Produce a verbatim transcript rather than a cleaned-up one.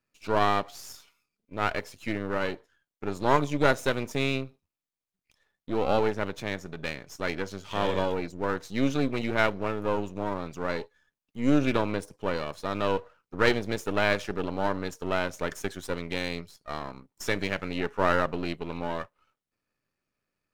drops, not executing right. But as long as you got seventeen, you will always have a chance at the dance. Like, that's just how it always works. Usually when you have one of those ones, right, you usually don't miss the playoffs. I know the Ravens missed it last year, but Lamar missed the last, like, six or seven games. Um, same thing happened the year prior, I believe, with Lamar.